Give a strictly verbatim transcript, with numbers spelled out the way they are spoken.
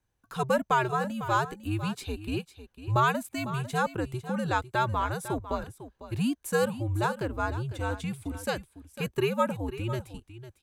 ખબર પાડવાની વાત એવી છે કે માણસને બીજા પ્રતિકૂળ લાગતા માણસો પર રીતસર હુમલા કરવાની ઝાઝી ફુરસદ કે ત્રેવડ હોતી નથી.